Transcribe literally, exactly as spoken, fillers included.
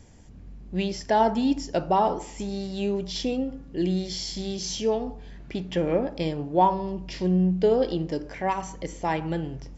We studied about Seah EU Chin Lee Shih Shiong Peter and Wang Chunde in The class assignment